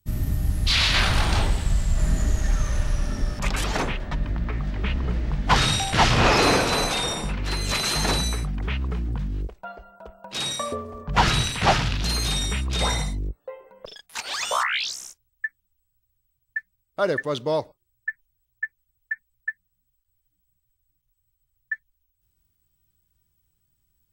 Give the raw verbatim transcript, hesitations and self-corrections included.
Hi there, Fuzzball.